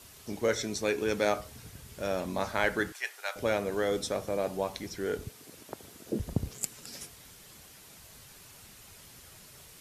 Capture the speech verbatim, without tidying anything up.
some questions lately about uh, my hybrid kit that I play on the road, so I thought I'd walk you through it.